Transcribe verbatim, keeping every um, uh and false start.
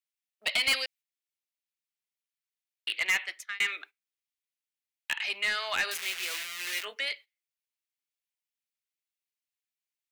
and it was, and at the time, I know I was maybe a little bit